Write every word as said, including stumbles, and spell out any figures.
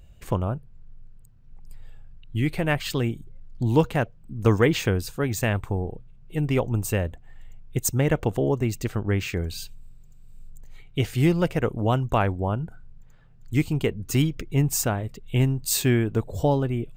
or not, you can actually look at the ratios. For example, in the Altman Z, it's made up of all these different ratios. If you look at it one by one, you can get deep insight into the quality